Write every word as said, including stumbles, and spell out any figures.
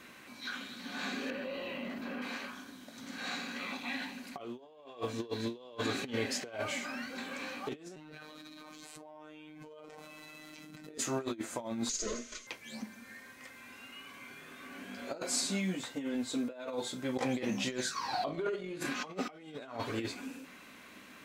I love, love, love the Phoenix Dash. It isn't really much flying, but it's really fun stuff. Let's use him in some battles so people can get a gist. I'm gonna use, I'm, I mean, I'm not gonna use